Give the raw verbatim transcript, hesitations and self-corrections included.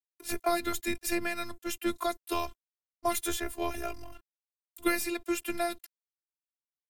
Se aidosti, se ei meinannut pystyä katsoa MasterChef-ohjelmaa. Kun ei sille pysty näyttämään.